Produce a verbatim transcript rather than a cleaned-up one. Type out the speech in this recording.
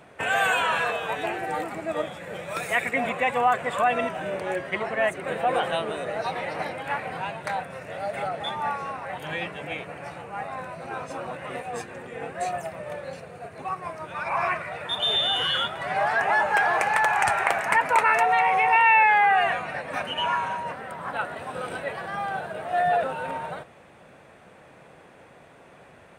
একটা টিম জিতে আছে, আজকে সবাই মিলে খেলি করে আছে।